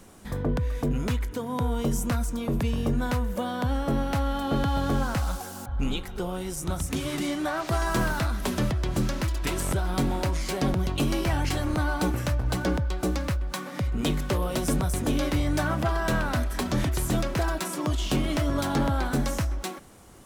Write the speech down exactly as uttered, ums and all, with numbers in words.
Никто из нас не виноват, никто из нас не виноват. Ты замужем, и я женат. Никто из нас не виноват.